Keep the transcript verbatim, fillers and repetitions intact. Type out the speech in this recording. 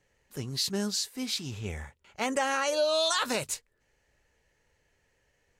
Things smells fishy here, and I love it!